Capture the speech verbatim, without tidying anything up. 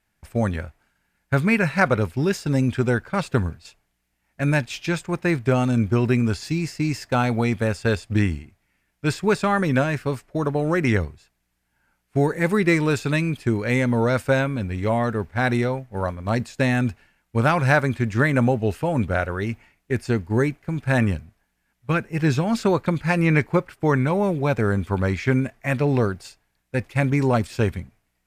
California have made a habit of listening to their customers, and that's just what they've done in building the C C Skywave S S B, the Swiss Army knife of portable radios. For everyday listening to A M or F M in the yard or patio or on the nightstand without having to drain a mobile phone battery, it's a great companion. But it is also a companion equipped for NOAA weather information and alerts that can be life-saving.